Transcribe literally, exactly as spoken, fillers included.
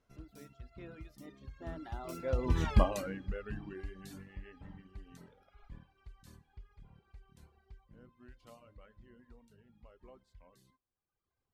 Switches kill you snitches, then I'll go my merry way. Every time I hear your name, my blood starts